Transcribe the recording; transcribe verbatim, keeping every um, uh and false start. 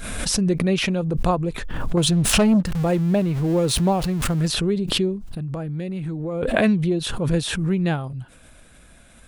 This indignation of the public was inflamed by many who were smarting from his ridicule and by many who were envious of his renown.